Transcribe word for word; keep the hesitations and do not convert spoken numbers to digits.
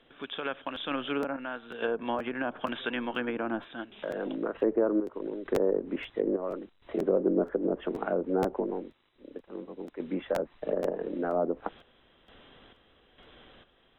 فوتسال افغانستان حضور دارن از مهاجرین افغانستانی مقیم ایران هستن؟ من فکر میکنم که بیشترین حالا تعداد من خدمت شما عرض نکنم، بتونم بگم که بیش از نود و پنج